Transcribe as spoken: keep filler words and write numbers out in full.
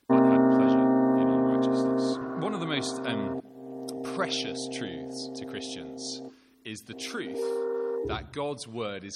I've had pleasure in unrighteousness. One of the most um, precious truths to Christians is the truth that God's word is